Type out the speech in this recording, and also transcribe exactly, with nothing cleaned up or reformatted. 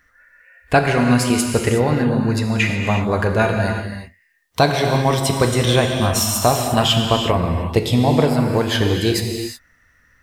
Также у нас есть Patreon, и мы будем очень вам благодарны. Также вы можете поддержать нас, став нашим патроном. Таким образом, больше людей